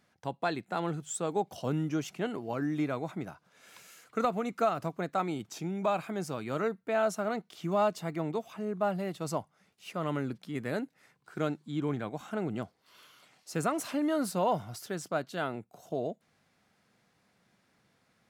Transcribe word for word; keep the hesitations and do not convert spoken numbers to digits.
더 빨리 땀을 흡수하고 건조시키는 원리라고 합니다. 그러다 보니까 덕분에 땀이 증발하면서 열을 빼앗아가는 기화작용도 활발해져서 시원함을 느끼게 되는 그런 이론이라고 하는군요. 세상 살면서 스트레스 받지 않고